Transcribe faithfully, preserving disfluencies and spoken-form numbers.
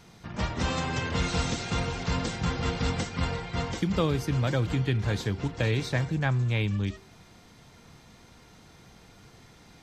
Chúng tôi xin mở đầu chương trình thời sự quốc tế sáng thứ Năm ngày mười